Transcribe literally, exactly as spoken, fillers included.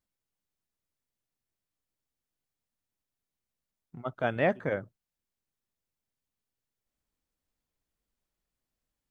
Uma caneca?